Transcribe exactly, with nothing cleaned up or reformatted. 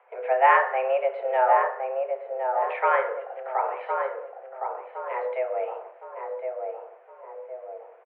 And for that, they needed to know that they needed to know the triumph of Christ, triumph of Christ, as do we, as do we.